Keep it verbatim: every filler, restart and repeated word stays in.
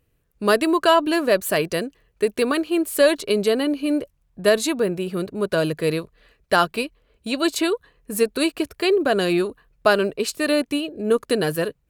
مدِ مُقابلہٕ ویب سائٹن تہٕ تِمن ہٕنٛدۍ سرچ انجنَن ہٕنٛدِ درجہٕ بندی ہُنٛد مُطٲلعہٕ کٔرِو تاکہِ یہِ ؤچھِو زِ تُہۍ کِتھ کٔنۍ بنٲیِو پنُن اشتہٲرتی نقطہٕ نظر۔